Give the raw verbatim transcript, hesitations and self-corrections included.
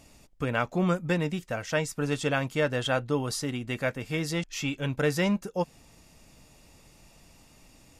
Până acum, Benedict al șaisprezecelea-lea a încheiat deja două serii de cateheze și, în prezent, o